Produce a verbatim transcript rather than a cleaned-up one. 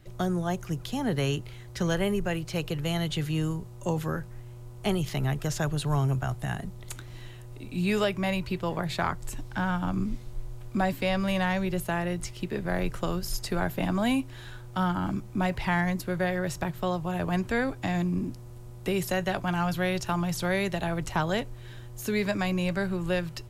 unlikely candidate to let anybody take advantage of you over anything. I guess I was wrong about that. You, like many people, were shocked. Um, my family and I, we decided to keep it very close to our family. Um, my parents were very respectful of what I went through, and they said that when I was ready to tell my story that I would tell it. So even my neighbor who lived